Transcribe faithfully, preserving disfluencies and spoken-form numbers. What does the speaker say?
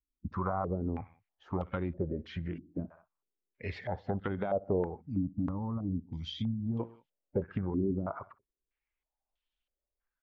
titulavano sulla parete del Civetta, e ha sempre dato una parola, un consiglio per chi voleva